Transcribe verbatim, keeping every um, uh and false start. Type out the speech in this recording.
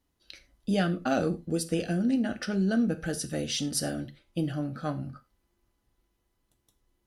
Yam O was the only natural lumber preservation zone in Hong Kong.